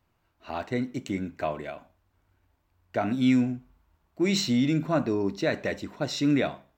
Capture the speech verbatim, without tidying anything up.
夏天已经到了，同样，几时恁看到这代志发生了？